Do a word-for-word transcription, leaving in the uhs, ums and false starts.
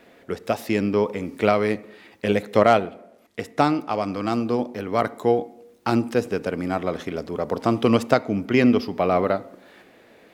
lo está haciendo en clave electoral. Están abandonando el barco antes de terminar la legislatura. Por tanto, no está cumpliendo su palabra